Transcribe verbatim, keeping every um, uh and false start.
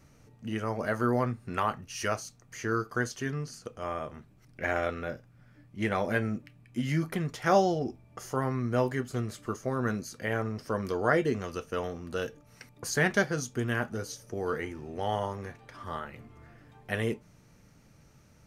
you know, everyone, not just pure Christians. Um, and, you know, and you can tell from Mel Gibson's performance and from the writing of the film that Santa has been at this for a long time. And it